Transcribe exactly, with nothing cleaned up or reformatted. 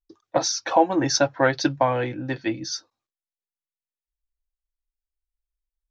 are commonly separated by levees.